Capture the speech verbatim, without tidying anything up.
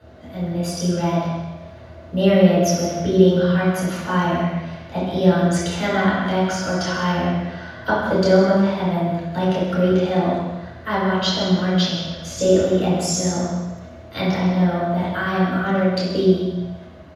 and misty red, nereids with beating hearts of fire that eons cannot vex or tire. Up the dome of heaven, like a great hill, I watch them marching, stately and still, and I know that I am honored to be